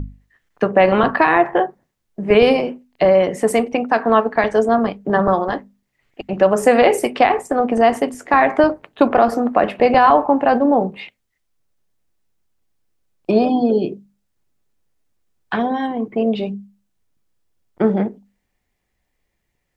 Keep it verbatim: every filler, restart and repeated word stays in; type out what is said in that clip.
Tu pega uma carta, vê, é, você sempre tem que estar com nove cartas na, na mão, né? Então você vê se quer, se não quiser, você descarta que o próximo pode pegar ou comprar do monte. E. Ah, entendi. Uhum.